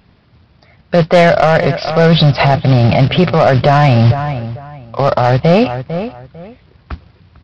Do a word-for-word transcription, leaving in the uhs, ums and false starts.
But there are explosions happening and people are dying. Or are they?